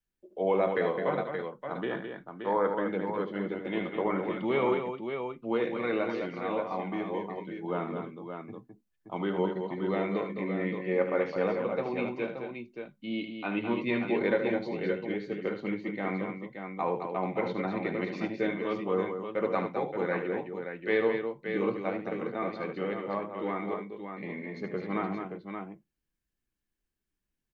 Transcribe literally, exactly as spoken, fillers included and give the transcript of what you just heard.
O la peor parte, también. Todo depende del tipo de sueño que estés teniendo. Pero bueno, el que tuve hoy fue relacionado a un videojuego que estoy jugando. A un videojuego que estoy jugando en el que aparecía la protagonista y al mismo tiempo era como si yo estuviese personificando a, otro- a un personaje que no existe dentro del juego, pero tampoco era yo, pero yo lo estaba interpretando. O sea, yo estaba actuando en ese personaje.